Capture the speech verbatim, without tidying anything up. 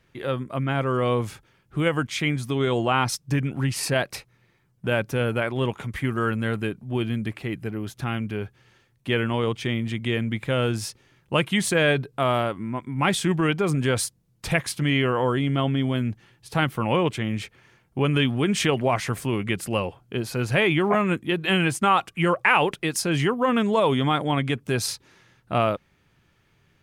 a, a matter of whoever changed the wheel last didn't reset that uh, that little computer in there that would indicate that it was time to get an oil change again. Because, like you said, uh, my, my Subaru, it doesn't just text me or, or email me when it's time for an oil change. When the windshield washer fluid gets low, it says, hey, you're running, and it's not you're out. It says you're running low. You might want to get this uh,